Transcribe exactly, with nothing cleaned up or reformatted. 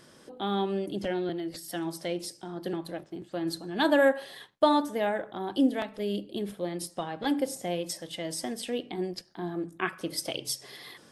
Um, internal and external states uh, do not directly influence one another, but they are uh, indirectly influenced by blanket states such as sensory and um, active states.